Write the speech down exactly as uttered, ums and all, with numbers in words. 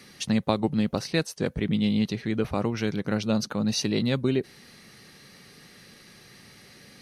Пагубные последствия применения этих видов оружия для гражданского населения были